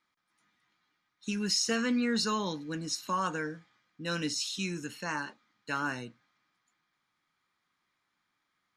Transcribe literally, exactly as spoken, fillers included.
He was seven years old when his father, known as Hugh the Fat, died.